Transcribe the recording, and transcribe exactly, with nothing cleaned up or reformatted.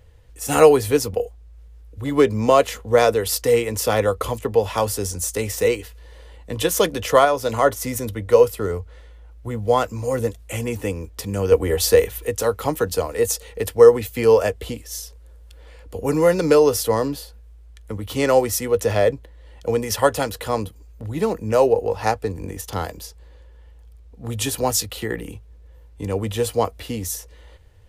it's not always visible. We would much rather stay inside our comfortable houses and stay safe. And just like the trials and hard seasons we go through, we want more than anything to know that we are safe. It's our comfort zone. It's it's where we feel at peace. But when we're in the middle of storms and we can't always see what's ahead, and when these hard times come, we don't know what will happen in these times. We just want security. You know, we just want peace.